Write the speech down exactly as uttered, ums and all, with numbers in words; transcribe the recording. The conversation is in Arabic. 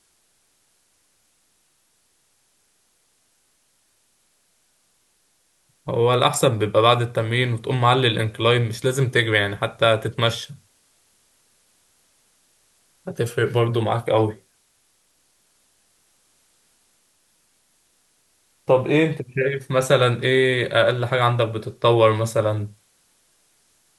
هو الأحسن بيبقى بعد التمرين وتقوم معلي الانكلاين، مش لازم تجري يعني، حتى تتمشى هتفرق برضو معاك أوي. طب ايه انت شايف مثلا ايه أقل حاجة عندك بتتطور مثلا؟